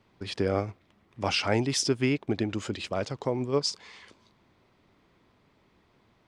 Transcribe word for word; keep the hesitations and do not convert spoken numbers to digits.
sich der wahrscheinlichste Weg, mit dem du für dich weiterkommen wirst.